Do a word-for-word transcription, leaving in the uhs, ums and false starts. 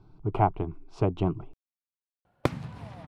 the captain said gently.